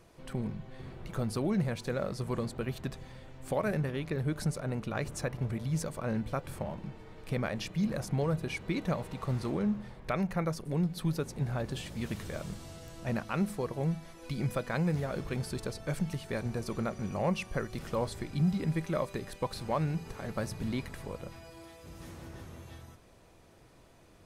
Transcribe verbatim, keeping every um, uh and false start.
tun. Die Konsolenhersteller, so wurde uns berichtet, fordern in der Regel höchstens einen gleichzeitigen Release auf allen Plattformen. Käme ein Spiel erst Monate später auf die Konsolen, dann kann das ohne Zusatzinhalte schwierig werden. Eine Anforderung, die im vergangenen Jahr übrigens durch das Öffentlichwerden der sogenannten Launch Parity Clause für Indie-Entwickler auf der Xbox One teilweise belegt wurde.